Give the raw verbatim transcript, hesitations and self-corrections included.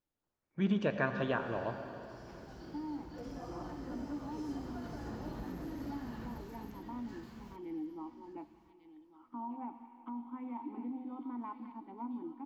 วิธีจัดการขยะเหรออย่างชาวบ้านนะคะเดี๋ยวหนูจะบอกว่าแบบเขาแบบเอาขยะมันจะมีรถมารับนะคะแต่ว่าเหมือนก็